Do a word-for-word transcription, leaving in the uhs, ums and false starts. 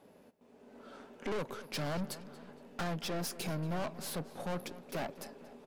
Look, John, I just cannot support that.